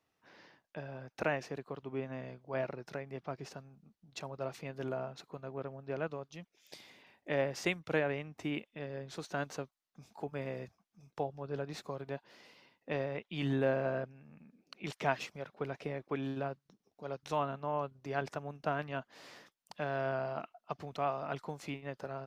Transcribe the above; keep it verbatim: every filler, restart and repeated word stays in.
eh, tre, se ricordo bene, guerre tra India e Pakistan, diciamo dalla fine della seconda guerra mondiale ad oggi, eh, sempre aventi eh, in sostanza come pomo della discordia eh, il, il Kashmir, quella che è quella, quella zona, no, di alta montagna eh, appunto al confine tra,